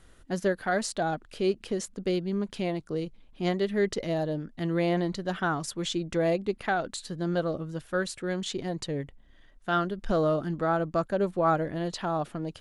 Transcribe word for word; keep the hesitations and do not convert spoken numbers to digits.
As their car stopped, Kate kissed the baby mechanically, handed her to Adam, and ran into the house, where she dragged a couch to the middle of the first room she entered, found a pillow, and brought a bucket of water and a towel from the